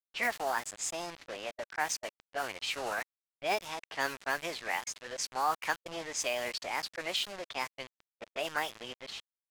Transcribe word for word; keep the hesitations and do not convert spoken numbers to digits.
Careful as a sand flea at the prospect of going ashore, Ned had come from his rest with a small company of the sailors to ask permission of the captain that they might leave the ship.